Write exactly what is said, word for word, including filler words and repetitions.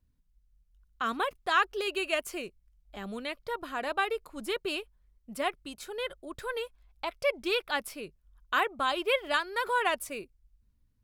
আমার তাক লেগে গেছে এমন একটা ভাড়া বাড়ি খুঁজে পেয়ে যার পিছনের উঠোনে একটা ডেক আছে আর বাইরের রান্নাঘর আছে!